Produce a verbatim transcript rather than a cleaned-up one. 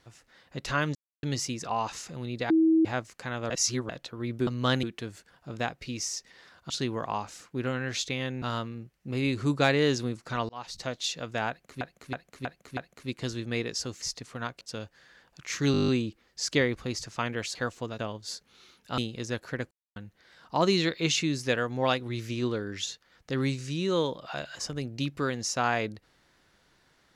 At times, intimacy's off, and we need to have kind of a zero to reboot a money of, of that piece. Actually, we're off. We don't understand um, maybe who God is. We've kind of lost touch of that because we've made it so if we're not. It's a, a truly scary place to find ourselves. Careful that ourselves um, is a critical one. All these are issues that are more like revealers. They reveal uh, something deeper inside